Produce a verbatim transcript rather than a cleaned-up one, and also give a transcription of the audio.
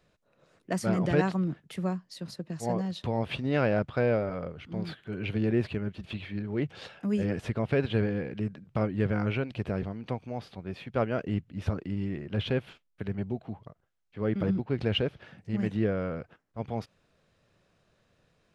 la sonnette bah, en d'alarme, fait, tu vois, sur ce pour, personnage. pour en finir, et après, euh, je pense Mm. que je vais y aller, parce qu'il y a ma petite fille qui fait du bruit. Oui, Et c'est qu'en fait, j'avais les- par- il y avait un jeune qui était arrivé en même temps que moi, on s'entendait super bien, et, il s'en- et la chef, elle aimait beaucoup. Tu vois, il parlait Mhm. beaucoup avec la chef, et il m'a Oui. dit, euh, t'en penses